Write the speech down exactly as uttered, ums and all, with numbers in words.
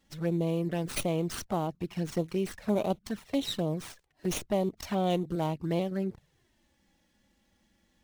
remained on same spot because of these corrupt officials who spent time blackmailing